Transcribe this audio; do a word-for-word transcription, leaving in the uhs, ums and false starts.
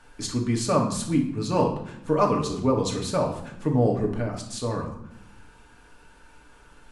It would be some sweet result, for others as well as herself, from all her past sorrow.